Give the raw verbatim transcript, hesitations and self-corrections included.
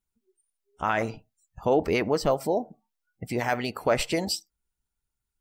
I hope it was helpful. If you have any questions,